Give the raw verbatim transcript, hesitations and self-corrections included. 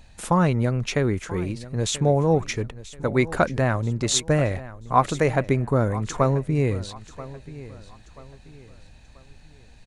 fine young cherry trees in a small orchard that we cut down in despair after they had been growing twelve years.